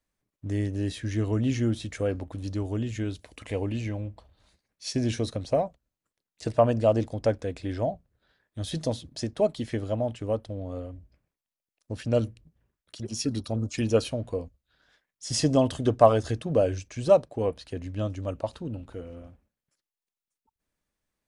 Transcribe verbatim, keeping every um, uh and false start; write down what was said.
Des, des sujets religieux aussi, tu vois, il y a beaucoup de vidéos religieuses pour toutes les religions. Si c'est des choses comme ça, ça te permet de garder le contact avec les gens. Et ensuite, en- c'est toi qui fais vraiment, tu vois, ton, euh, au final, qui décide de ton utilisation, quoi. Si c'est dans le truc de paraître et tout, bah tu zappes, quoi, parce qu'il y a du bien, du mal partout. Donc, euh,